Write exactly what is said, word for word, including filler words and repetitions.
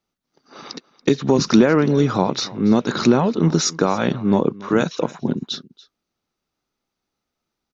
It was glaringly hot; not a cloud in the sky, nor a breath of wind.